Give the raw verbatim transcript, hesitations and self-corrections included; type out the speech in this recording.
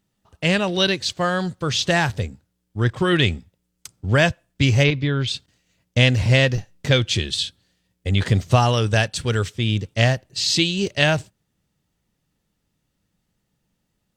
analytics firm for staffing, recruiting, ref behaviors, and head coaches. And you can follow that Twitter feed at C F